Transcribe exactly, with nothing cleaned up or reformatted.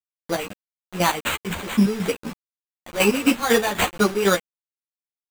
like, yeah, it's, it's just moving. Like, maybe part of that's the lyrics.